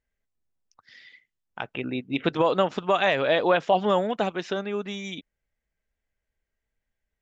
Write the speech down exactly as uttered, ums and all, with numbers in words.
Aquele de futebol. Não, futebol. É, é, o é Fórmula um, tava pensando, e o de.